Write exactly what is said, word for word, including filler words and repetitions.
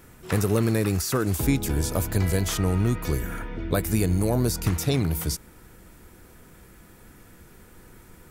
and eliminating certain features of conventional nuclear, like the enormous containment facility.